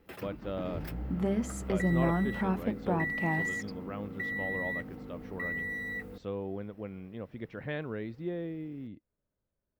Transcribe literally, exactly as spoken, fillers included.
But uh, this uh, is a non-profit right? broadcast. So, so the rounds are smaller, all that good stuff. Shorter, I mean. So when when you know if you get your hand raised, yay!